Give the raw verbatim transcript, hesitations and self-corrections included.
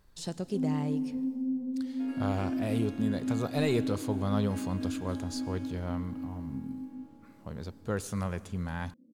Satok idáig? Eljutni, tehát az elejétől fogva nagyon fontos volt az, hogy, hogy ez a personality match,